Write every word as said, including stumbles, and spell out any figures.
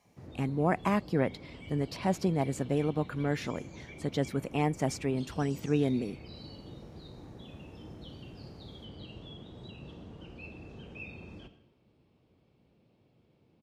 and more accurate than the testing that is available commercially, such as with Ancestry and twenty-three and me.